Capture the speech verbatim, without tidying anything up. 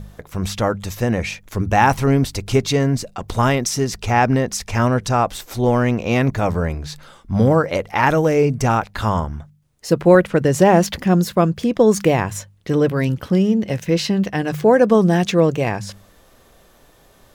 from start to finish. From bathrooms to kitchens, appliances, cabinets, countertops, flooring, and coverings. More at Adelaide dot com. Support for The Zest comes from Peoples Gas, delivering clean, efficient, and affordable natural gas.